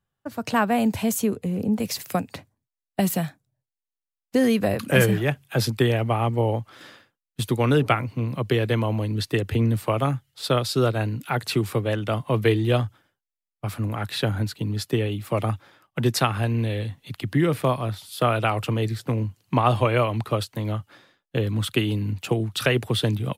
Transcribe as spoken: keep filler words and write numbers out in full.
Forklar, hvad er en passiv øh, indeksfond? Altså, ved I hvad? Altså... Øh, ja, altså det er bare, hvor hvis du går ned i banken og beder dem om at investere pengene for dig, så sidder der en aktiv forvalter og vælger, hvad for nogle aktier han skal investere i for dig. Og det tager han øh, et gebyr for, og så er der automatisk nogle meget højere omkostninger. Øh, måske en to til tre procent i